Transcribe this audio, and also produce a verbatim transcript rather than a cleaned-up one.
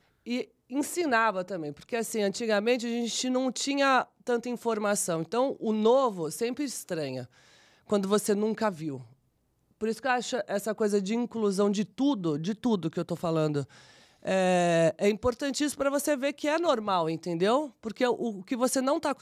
E ensinava também, porque assim, antigamente a gente não tinha tanta informação. Então, o novo sempre estranha, quando você nunca viu. Por isso que eu acho essa coisa de inclusão de tudo, de tudo que eu estou falando, é, é importantíssimo para você ver que é normal, entendeu? Porque o, o que você não está